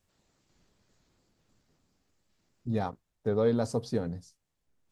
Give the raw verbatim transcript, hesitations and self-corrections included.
Ya, te doy las opciones.